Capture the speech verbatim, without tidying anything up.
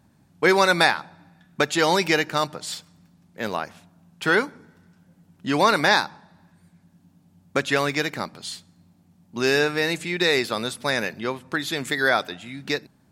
We want a map, but you only get a compass in life. True? You want a map, but you only get a compass. Live any few days on this planet, and you'll pretty soon figure out that you get